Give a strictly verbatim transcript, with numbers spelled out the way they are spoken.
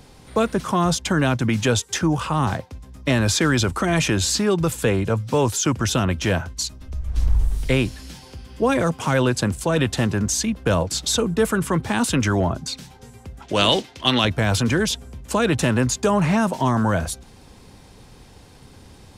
But the cost turned out to be just too high, and a series of crashes sealed the fate of both supersonic jets. eight. Why are pilots and flight attendants' seatbelts so different from passenger ones? Well, unlike passengers, flight attendants don't have armrests.